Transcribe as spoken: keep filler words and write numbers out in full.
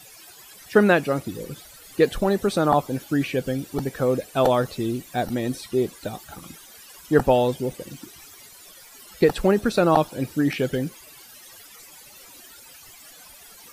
Trim that junkie hose. Get twenty percent off and free shipping with the code L R T at manscaped dot com. Your balls will thank you. Get twenty percent off and free shipping